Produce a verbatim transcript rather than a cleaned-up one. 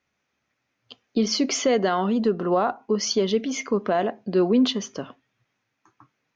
Il succède à Henri de Blois au siège épiscopal de Winchester.